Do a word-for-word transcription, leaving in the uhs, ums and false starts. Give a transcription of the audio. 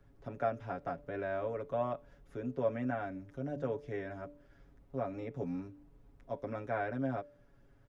ทำการผ่าตัดไปแล้วแล้วก็ฟื้นตัวไม่นานก็น่าจะโอเคนะครับระหว่างนี้ผมออกกำลังกายได้ไหมครับ